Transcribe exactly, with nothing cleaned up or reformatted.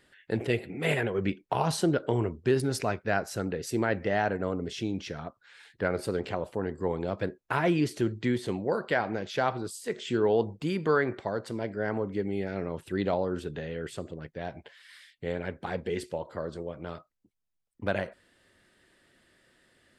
and think, man, it would be awesome to own a business like that someday. See, my dad had owned a machine shop down in Southern California growing up. And I used to do some work out in that shop as a six-year-old, deburring parts. And my grandma would give me, I don't know, three dollars a day or something like that. And, and I'd buy baseball cards and whatnot. But I